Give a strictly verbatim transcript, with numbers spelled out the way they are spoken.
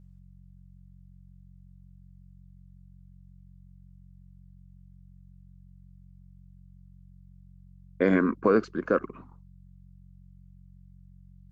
Eh, ¿puede explicarlo?